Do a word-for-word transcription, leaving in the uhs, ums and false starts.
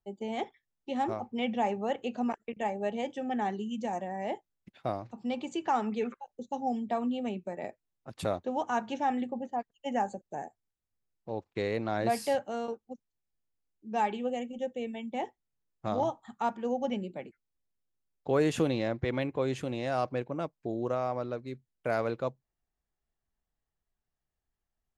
देते हैं कि हम हाँ अपने ड्राइवर एक हमारे ड्राइवर है जो मनाली ही जा रहा है हाँ। अपने किसी काम के, उसका उसका होम टाउन ही वहीं पर है। अच्छा। तो वो आपकी फैमिली को भी साथ लेके जा सकता है। Okay nice. बट उस गाड़ी वगैरह की जो पेमेंट है वो हाँ आप लोगों को देनी पड़ेगी। कोई इशू नहीं है, पेमेंट कोई इशू नहीं है। आप मेरे को ना पूरा मतलब कि ट्रैवल का